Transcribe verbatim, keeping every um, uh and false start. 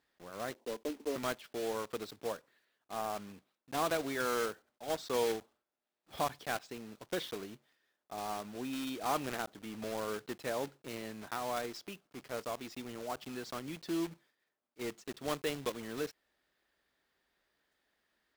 All right, well, thank you very much for, for the support. Um, now that we are also podcasting officially, um, we I'm going to have to be more detailed in how I speak, because obviously when you're watching this on YouTube, it's, it's one thing, but when you're listening,